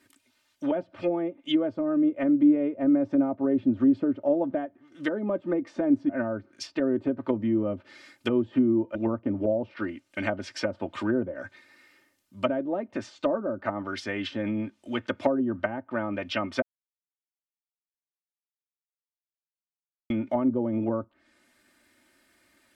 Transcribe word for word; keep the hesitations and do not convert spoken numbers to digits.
West Point, U S Army, M B A, M S in Operations Research, all of that very much makes sense in our stereotypical view of those who work in Wall Street and have a successful career there. But I'd like to start our conversation with the part of your background that jumps out. Ongoing work